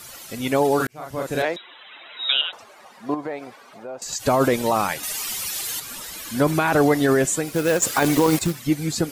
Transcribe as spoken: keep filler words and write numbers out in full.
And you know what we're going to talk about today? Moving the starting line. No matter when you're listening to this, I'm going to give you some